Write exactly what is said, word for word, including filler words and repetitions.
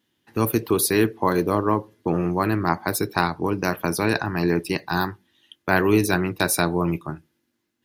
اهداف توسعه پایدار را به عنوان مبحث تحول در فضای عملیاتی امن بر روی زمین تصور میکنیم